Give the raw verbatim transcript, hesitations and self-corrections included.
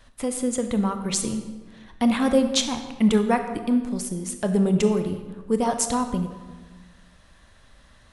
Excesses of democracy, and how they check and direct the impulses of the majority without stopping